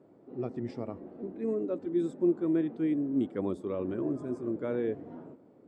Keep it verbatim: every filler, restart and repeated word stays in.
la Timișoara? În primul rând ar trebui să spun că meritul e în mică măsură al meu, în sensul în care